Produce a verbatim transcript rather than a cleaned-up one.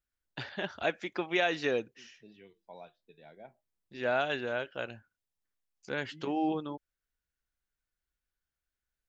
Aí fica viajando. Você já ouviu falar de T D A H? Já, já, cara. Isso. Transtorno.